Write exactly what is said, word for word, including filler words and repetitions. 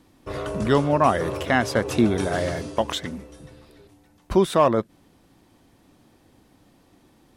جمهوراية كاسة تي ولايات بوكسينج. بوصالة